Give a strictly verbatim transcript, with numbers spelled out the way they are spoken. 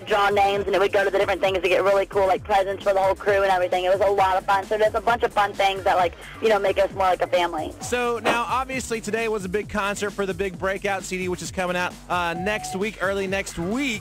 draw names, and it would go to the different things to get really cool, like presents for the whole crew and everything. It was a lot of fun. So there's a bunch of fun things that, like, you know, make us more like a family. So now, obviously, today was a big concert for the big Breakout C D, which is coming out uh, next week, early next week.